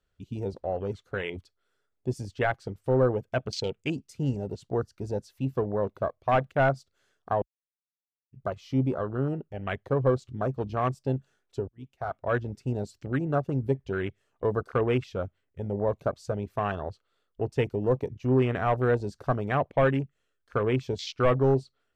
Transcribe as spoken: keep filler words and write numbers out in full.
he has always craved. This is Jackson Fuller with episode eighteen of the Sports Gazette's FIFA World Cup podcast. I'll by Shubi Arun and my co-host Michael Johnston to recap Argentina's three nothing victory over Croatia in the World Cup semifinals. We'll take a look at Julian Alvarez's coming out party, Croatia's struggles,